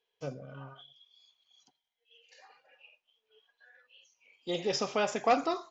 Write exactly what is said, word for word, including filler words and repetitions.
Ah, ¿y eso fue hace cuánto?